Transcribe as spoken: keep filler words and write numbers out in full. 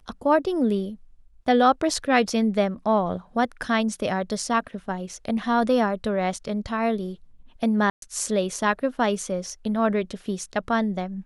Accordingly, the law prescribes in them all what kinds they are to sacrifice and how they are to rest entirely, and must slay sacrifices in order to feast upon them.